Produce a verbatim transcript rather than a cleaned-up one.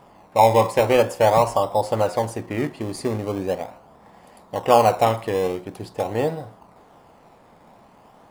On va observer la différence en consommation de C P U, puis aussi au niveau des erreurs. Donc là, on attend que, que tout se termine.